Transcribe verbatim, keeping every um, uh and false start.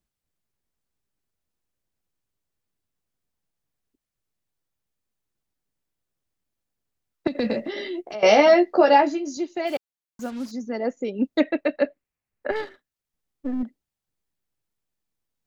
É, coragens diferentes, vamos dizer assim.